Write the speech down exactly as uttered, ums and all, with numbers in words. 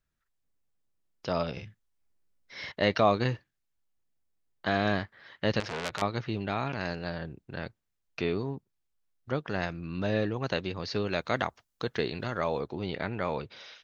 Trời. Ê coi cái à ê, thật sự là coi cái phim đó là là là kiểu rất là mê luôn á, tại vì hồi xưa là có đọc cái truyện đó rồi của Nhật Ánh rồi,